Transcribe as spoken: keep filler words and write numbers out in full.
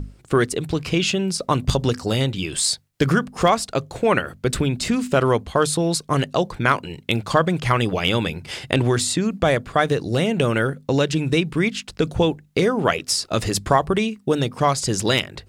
for its implications on public land use. The group crossed a corner between two federal parcels on Elk Mountain in Carbon County, Wyoming, and were sued by a private landowner alleging they breached the, quote, air rights of his property when they crossed his land.